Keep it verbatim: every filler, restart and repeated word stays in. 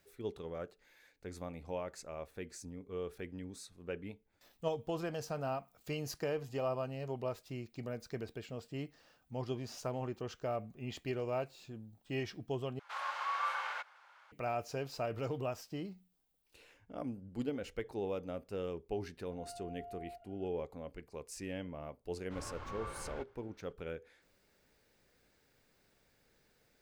filtrovať tzv. Hoax a fake, fake news weby. No, pozrieme sa na fínske vzdelávanie v oblasti kybernetickej bezpečnosti. Možno by sa mohli troška inšpirovať, tiež upozorniť práce v cyber oblasti. A budeme špekulovať nad použiteľnosťou niektorých toolov, ako napríklad C I E M, a pozrieme sa, čo sa odporúča pre